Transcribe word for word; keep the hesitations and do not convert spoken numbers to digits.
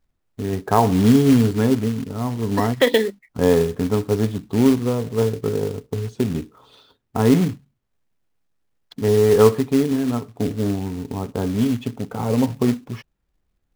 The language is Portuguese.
é, calminhos, né? Bem altos, mas é, tentando fazer de tudo para receber. Aí é, eu fiquei, né, na- com, com- ali, tipo, caramba, foi puxado